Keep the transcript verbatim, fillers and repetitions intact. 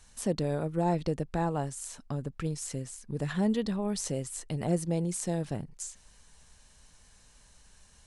ambassador arrived at the palace of the princess with a hundred horses and as many servants.